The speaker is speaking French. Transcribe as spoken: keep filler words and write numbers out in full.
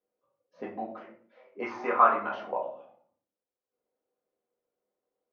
Ses boucles, et serra les mâchoires.